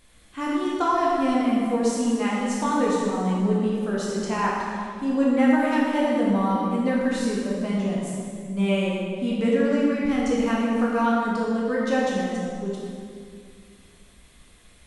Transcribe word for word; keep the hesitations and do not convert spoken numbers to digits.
Had he thought of him and foreseen that his father's dwelling would be first attacked, he would never have headed the mob in their pursuit of vengeance. Nay, he bitterly repented having forgotten the deliberate judgment which